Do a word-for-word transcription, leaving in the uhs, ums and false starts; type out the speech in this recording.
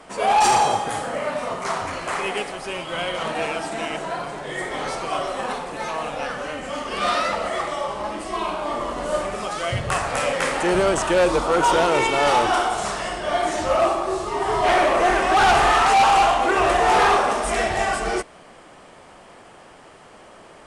So, he gets for saying Dragon all day yesterday. I'm just gonna keep calling him that forever. Dude, it was good. The first round was gnarly.